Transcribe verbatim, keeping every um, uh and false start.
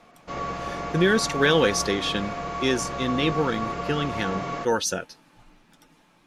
The nearest railway station is in neighbouring Gillingham, Dorset.